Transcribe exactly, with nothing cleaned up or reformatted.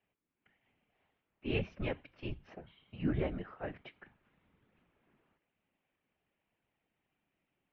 Песня «Птица» Юлия Михальчик.